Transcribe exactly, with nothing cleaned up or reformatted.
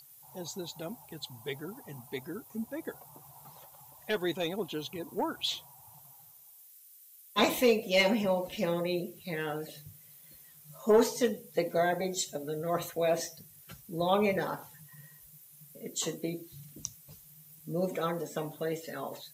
as this dump gets bigger and bigger and bigger. Everything will just get worse. I think Yamhill County has hosted the garbage of the Northwest long enough. It should be moved on to someplace else.